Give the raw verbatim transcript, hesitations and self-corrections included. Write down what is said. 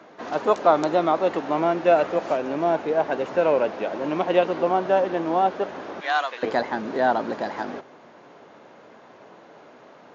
أتوقع ما دام أعطيته الضمان ده أتوقع إنه ما في أحد اشترى ورجع، لأنه ما حد يعطي الضمان ده إلا إنه واثق. يا رب لك الحمد، يا رب لك الحمد.